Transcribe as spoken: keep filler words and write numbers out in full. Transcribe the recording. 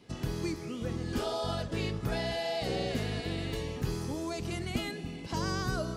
We pray, Lord, we pray.